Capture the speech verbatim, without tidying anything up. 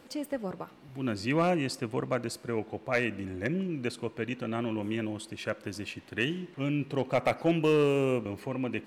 Ce este vorba? Bună ziua! Este vorba despre o copaie din lemn descoperită în anul o mie nouă sute șaptezeci și trei într-o catacombă în formă de